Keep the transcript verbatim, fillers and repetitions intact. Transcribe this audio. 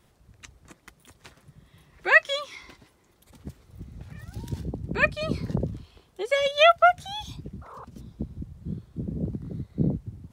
Brookie? Brookie? Is that you, Brookie?